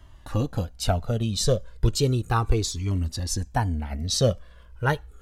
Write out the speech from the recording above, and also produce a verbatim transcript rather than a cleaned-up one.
可可巧克力色，不建议搭配使用的则是淡蓝色。来，